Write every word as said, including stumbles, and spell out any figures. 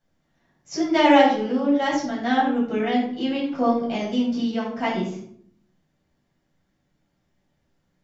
Sundarajulu, Lakshmana, Ruparan, Irene Khong and Lim Yi Yong Charles.